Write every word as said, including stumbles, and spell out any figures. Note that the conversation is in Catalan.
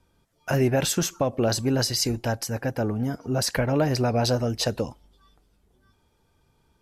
A diversos pobles, viles i ciutats de Catalunya, l'escarola és la base del xató.